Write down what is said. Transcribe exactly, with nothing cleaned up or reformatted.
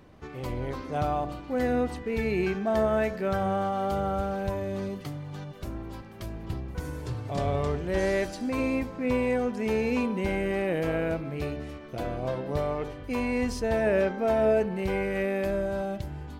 If thou wilt be my guide, oh, let me feel thee near me. The world is ever near.